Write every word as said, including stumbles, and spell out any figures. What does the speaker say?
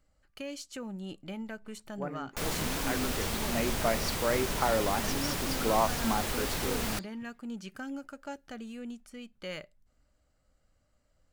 警視庁に連絡したのは連絡に時間がかかった理由について